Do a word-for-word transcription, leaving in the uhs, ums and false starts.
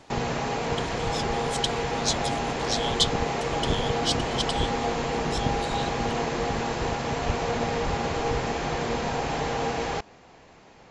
Verläuft teilweise klimatisiert unterirdisch durch die Raumgräben.